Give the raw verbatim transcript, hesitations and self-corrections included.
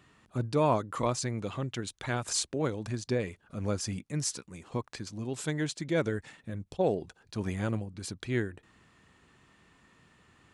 A dog crossing the hunter's path spoiled his day unless he instantly hooked his little fingers together and pulled till the animal disappeared.